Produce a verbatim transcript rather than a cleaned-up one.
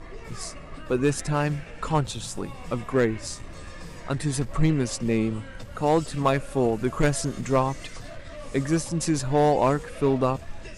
but this time consciously of grace. Unto supremest name, called to my full, the crescent dropped, existence's whole arc filled up,